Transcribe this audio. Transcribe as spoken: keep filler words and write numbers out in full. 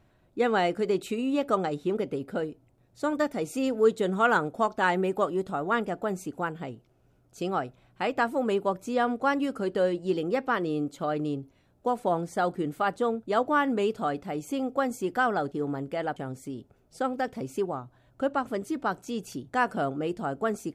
因為佢哋處於一個危險嘅地區。桑德提斯會盡可能擴大美國與台灣嘅軍事關係。此外，喺答覆美國之音關於佢對二零一八年財年國防授權法中有關美台提升軍事交流條文嘅立場時，桑德提斯話佢百分之百支持加強美台軍事